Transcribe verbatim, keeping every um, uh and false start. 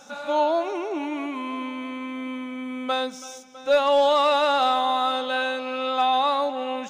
ثم استوى على العرش